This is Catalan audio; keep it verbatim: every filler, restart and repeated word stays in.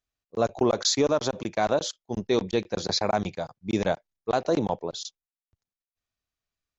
La col·lecció d'arts aplicades conté objectes de ceràmica, vidre, plata i mobles.